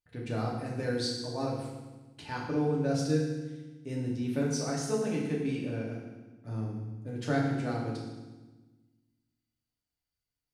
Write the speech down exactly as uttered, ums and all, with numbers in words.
job, and there's a lot of capital invested in the defense. So I still think it could be a, um, an attractive job. But